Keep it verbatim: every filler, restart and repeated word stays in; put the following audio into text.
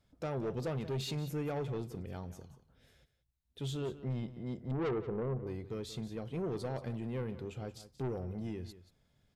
但我不知道你对薪资要求是怎么样子了。就是你你你有什么样子的一个薪资要求？因为我知道 engineering 读出来不容易，